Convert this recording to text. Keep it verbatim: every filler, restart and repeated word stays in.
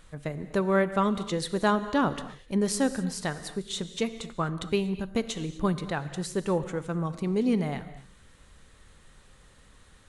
There were advantages without doubt in the circumstance which subjected one to being perpetually pointed out as the daughter of a multimillionaire.